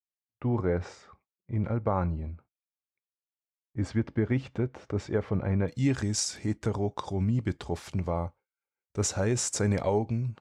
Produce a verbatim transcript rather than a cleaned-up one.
Durrës in Albanien. Es wird berichtet, dass er von einer Iris-Heterochromie betroffen war, das heißt, seine Augen